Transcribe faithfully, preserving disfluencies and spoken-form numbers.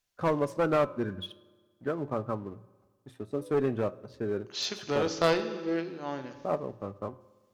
kalmasına ne ad verilir? Biliyor musun kankam bunu? İstiyorsan söyleyeyim cevapla şeyleri. Şıkları say ve aynen. Tamam kankam.